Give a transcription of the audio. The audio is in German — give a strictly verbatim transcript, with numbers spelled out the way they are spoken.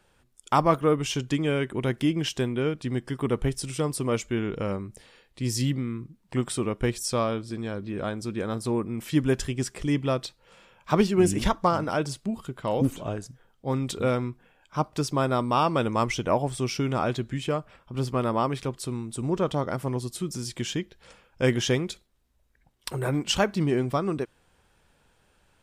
abergläubische Dinge oder Gegenstände, die mit Glück oder Pech zu tun haben, zum Beispiel ähm, die sieben Glücks- oder Pechzahl sind ja die einen so, die anderen so, ein vierblättriges Kleeblatt. Habe ich übrigens, mhm. ich habe mal ein altes Buch gekauft. Hufeisen. Und ähm, hab das meiner Mom, meine Mom steht auch auf so schöne alte Bücher, hab das meiner Mom, ich glaube, zum, zum Muttertag einfach noch so zusätzlich geschickt, äh, geschenkt. Und dann schreibt die mir irgendwann und der